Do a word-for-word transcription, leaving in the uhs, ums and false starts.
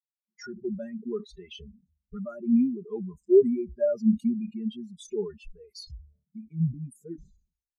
Triple Bank Workstation, providing you with over forty-eight thousand cubic inches of storage space. The N B thirty